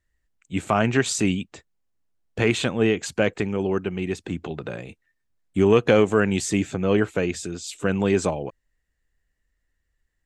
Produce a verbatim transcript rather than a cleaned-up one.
You find your seat, patiently expecting the Lord to meet his people today. You look over and you see familiar faces, friendly as always.